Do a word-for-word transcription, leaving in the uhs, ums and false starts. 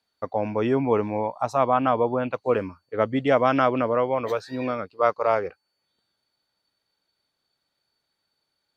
akombo ya omoremo ase abana aba babwenerete korema, ekabidi abana abwo nabaro bono basinywa ng'a ng'aki bakoragera.